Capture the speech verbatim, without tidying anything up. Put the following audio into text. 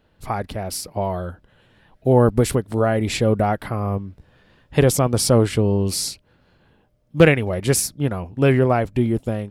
podcasts are, or bushwick variety show dot com. Hit us on the socials. But anyway, just, you know, live your life, do your thing.